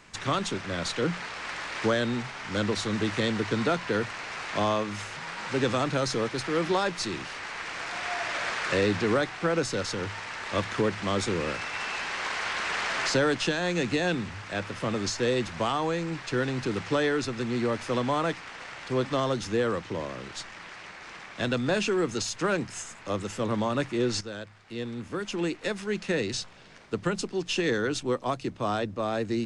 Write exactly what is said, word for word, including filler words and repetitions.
concertmaster when Mendelssohn became the conductor of the Gewandhaus Orchestra of Leipzig, a direct predecessor of Kurt Masur. Sarah Chang, again at the front of the stage, bowing, turning to the players of the New York Philharmonic to acknowledge their applause. And a measure of the strength of the Philharmonic is that in virtually every case, the principal chairs were occupied by the